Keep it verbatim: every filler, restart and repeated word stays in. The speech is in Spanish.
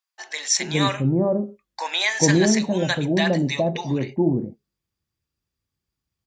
del Señor, del Señor comienza en la segunda mitad de octubre. De octubre.